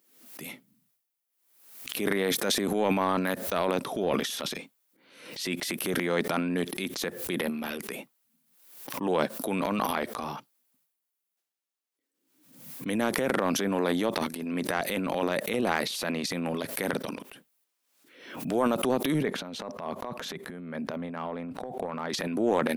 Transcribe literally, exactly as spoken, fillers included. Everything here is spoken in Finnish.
Kirjeistäsi huomaan, että olet huolissasi. Siksi kirjoitan nyt itse pidemmälti. Lue, kun on aikaa. Minä kerron sinulle jotakin, mitä en ole eläessäni sinulle kertonut. Vuonna tuhatyhdeksänsataakaksikymmentä minä olin kokonaisen vuoden